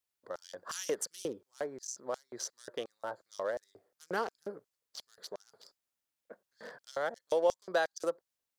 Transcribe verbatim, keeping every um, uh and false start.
Brian. Hi, it's me. Why are you, why are you smirking and laughing already? I'm not. Smirks laughs. All right. Well, welcome back to the